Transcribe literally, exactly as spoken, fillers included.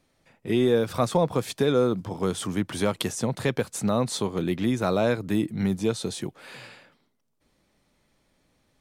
Et euh, François en profitait là, pour euh, soulever plusieurs questions très pertinentes sur l'Église à l'ère des médias sociaux.